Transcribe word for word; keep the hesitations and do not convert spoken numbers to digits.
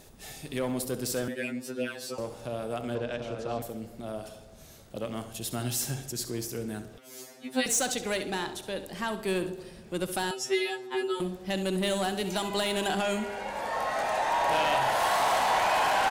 he almost did the same again today, so uh, that made it extra tough, and uh, I don't know, just managed to, to squeeze through in the end. You played such a great match, but how good were the fans here and on Henman Hill and in Dunblane and at home? Uh,